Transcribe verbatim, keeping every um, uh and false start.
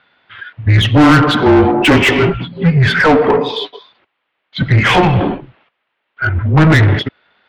These words of judgment, please help us to be humble and willing to